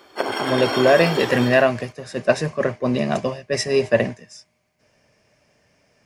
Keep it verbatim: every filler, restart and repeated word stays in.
Los moleculares determinaron que estos cetáceos correspondían a dos especies diferentes.